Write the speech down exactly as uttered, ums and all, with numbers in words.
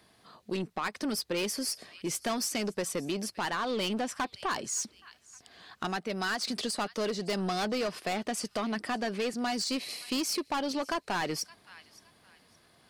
O impacto nos preços estão sendo percebidos para além das capitais. A matemática entre os fatores de demanda e oferta se torna cada vez mais difícil para os locatários.